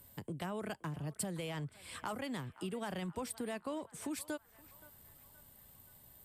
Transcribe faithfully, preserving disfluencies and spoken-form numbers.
gaur arratsaldean. Aurrena, hirugarren posturako Fusto